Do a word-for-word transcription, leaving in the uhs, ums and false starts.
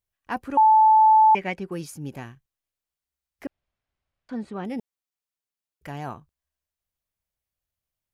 앞으로 가 되고 있습니다. 그 선수와는 까요?